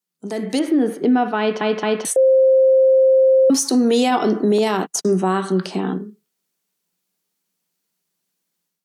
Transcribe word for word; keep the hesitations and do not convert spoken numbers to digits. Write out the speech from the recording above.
und dein Business immer weiter, weiter kommst du mehr und mehr zum wahren Kern.